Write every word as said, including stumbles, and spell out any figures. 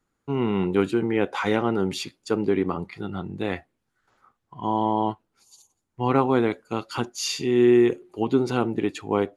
음, 요즘이야 다양한 음식점들이 많기는 한데, 어, 뭐라고 해야 될까? 같이 모든 사람들이 좋아했던